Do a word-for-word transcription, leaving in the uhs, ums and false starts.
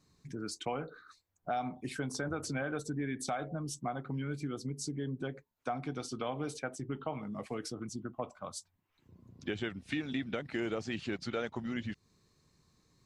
Das ist toll. Ähm, ich finde es sensationell, dass du dir die Zeit nimmst, meiner Community was mitzugeben. Dirk, danke, dass du da bist. Herzlich willkommen im Erfolgsoffensive Podcast. Ja, Steffen, vielen lieben Dank, dass ich zu deiner Community